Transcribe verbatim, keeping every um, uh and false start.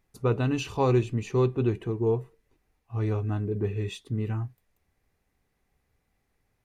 از بدنش خارج میشد به دکتر گفت آیا من به بهشت میرم؟